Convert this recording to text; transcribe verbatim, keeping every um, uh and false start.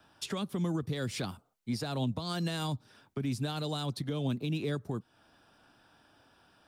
struck from a repair shop. He's out on bond now, but he's not allowed to go on any airport